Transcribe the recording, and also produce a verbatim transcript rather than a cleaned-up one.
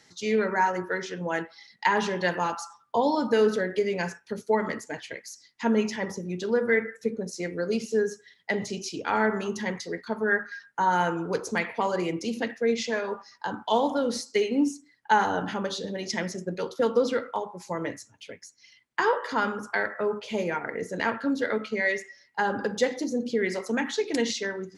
Jira Rally version one, Azure DevOps, all of those are giving us performance metrics. How many times have you delivered, frequency of releases, M T T R, mean time to recover, um, what's my quality and defect ratio, um, all those things, um, how much, how many times has the build failed, those are all performance metrics. Outcomes are O K Rs, and outcomes are O K Rs, um, objectives and key results. I'm actually gonna share with